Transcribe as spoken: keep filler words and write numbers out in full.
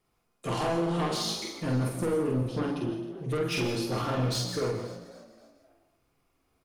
The hollow husk and the full in plenty, virtue is the highest good.